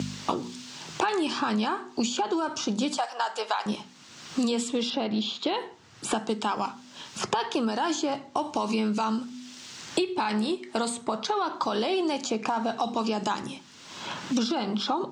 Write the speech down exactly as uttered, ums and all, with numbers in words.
Pani Hania usiadła przy dzieciach na dywanie. Nie słyszeliście? Zapytała. W takim razie opowiem wam. I pani rozpoczęła kolejne ciekawe opowiadanie. Brzęczą